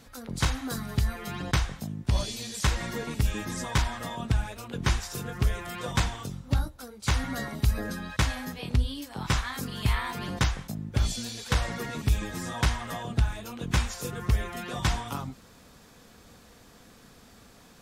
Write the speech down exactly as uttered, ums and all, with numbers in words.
엄청 Miami. Party in the city where the heat is on. All night on the beach till the break of dawn. Welcome to Miami. Bienvenido a Miami. Bouncing in the club where the heat is on. All night on the beach till the break of dawn. I'm